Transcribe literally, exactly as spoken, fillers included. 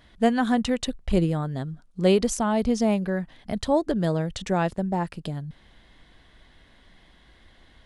Then the hunter took pity on them, laid aside his anger, and told the miller to drive them back again.